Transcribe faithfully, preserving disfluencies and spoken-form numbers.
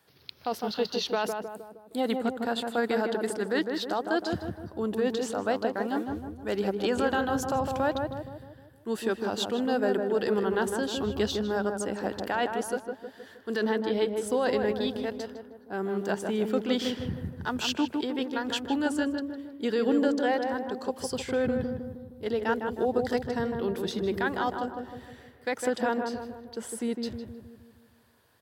Das macht richtig Spaß. Ja, die Podcast-Folge hat ein bisschen wild gestartet und wild ist auch weitergegangen, weil ich habe die Esel dann austauft heute. Nur für ein paar Stunden, weil der Boden immer noch nass ist und gestern mal hat sie halt gehalten. Und dann hat die halt so eine Energie gehabt, ähm, dass die wirklich am Stück ewig lang gesprungen sind, ihre Runde dreht haben, der Kopf so schön elegant nach oben gekriegt haben und verschiedene Gangarten gewechselt haben. Das sieht